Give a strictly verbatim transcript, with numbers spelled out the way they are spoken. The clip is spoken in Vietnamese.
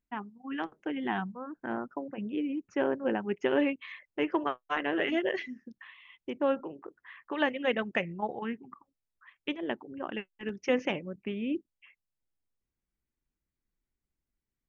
Làm vui lắm, tôi đi làm á hả, không phải nghĩ gì hết trơn, vừa làm vừa chơi, thấy không có ai nói vậy hết á. Thì thôi cũng cũng cũng là những người đồng cảnh ngộ ấy, cũng không ít nhất là cũng, gọi là, được chia sẻ một tí.